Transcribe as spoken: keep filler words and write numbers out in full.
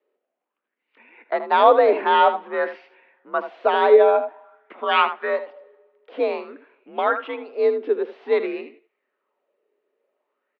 And now they have this Messiah, prophet, king marching into the city